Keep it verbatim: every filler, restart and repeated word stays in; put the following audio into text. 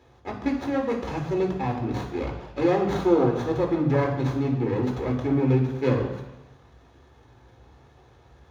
A picture of a Catholic atmosphere, a young soul set up in darkness and ignorance to accumulate filth.